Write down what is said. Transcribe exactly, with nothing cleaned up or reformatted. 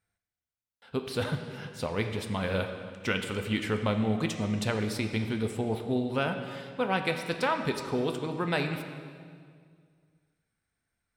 Oops, uh, sorry, just my uh, dread for the future of my mortgage momentarily seeping through the fourth wall there, where I guess the damp it's caused will remain...